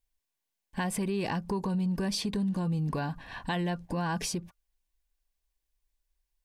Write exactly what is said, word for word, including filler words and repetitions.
아셀이 악고 거민과 시돈 거민과 알랍과 악십